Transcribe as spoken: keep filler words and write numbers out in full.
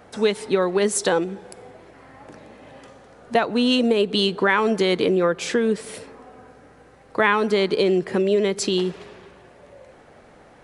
with your wisdom, that we may be grounded in your truth, grounded in community,